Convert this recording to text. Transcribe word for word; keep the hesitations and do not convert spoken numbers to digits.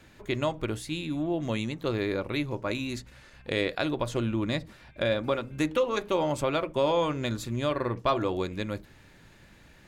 Que no, pero sí hubo movimientos de riesgo país, eh, algo pasó el lunes. Eh, bueno, de todo esto vamos a hablar con el señor Pablo Wende, nuestro